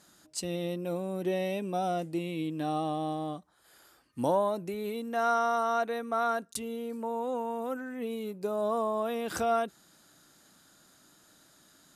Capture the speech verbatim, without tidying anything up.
ছে নূরে মদিনা মদিনার মাটি মোর হৃদয় খাট